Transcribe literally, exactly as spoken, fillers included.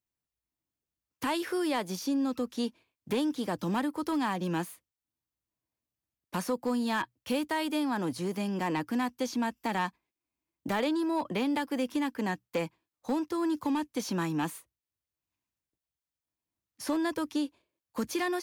台風や地震の時、電気が止まることがあります。パソコンや携帯電話の充電がなくなってしまったら、誰にも連絡できなくなって本当に困ってしまいます。そんな時、こちらの